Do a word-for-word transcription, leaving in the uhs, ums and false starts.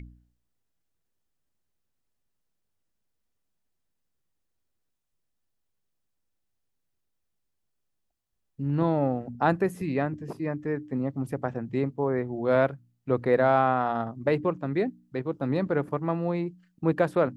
No, antes sí, antes sí, antes tenía como ese pasatiempo de jugar lo que era béisbol también, béisbol también, pero de forma muy, muy casual.